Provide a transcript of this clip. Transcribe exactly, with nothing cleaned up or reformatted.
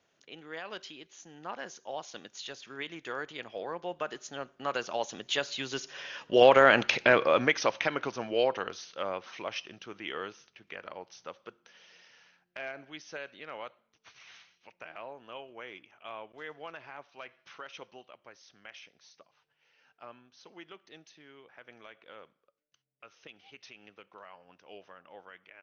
in reality, it's not as awesome. It's just really dirty and horrible, but it's not, not as awesome. It just uses water and uh, a mix of chemicals and waters uh, flushed into the earth to get out stuff. But and we said, you know what? What the hell? No way. Uh, we want to have like pressure built up by smashing stuff. Um, so we looked into having like a, a thing hitting the ground over and over again